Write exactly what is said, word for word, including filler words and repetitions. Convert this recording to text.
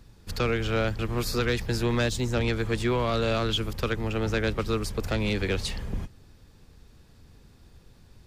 Wtorek, że, że po prostu zagraliśmy zły mecz, nic nam nie wychodziło, ale, ale że we wtorek możemy zagrać bardzo dobre spotkanie i wygrać.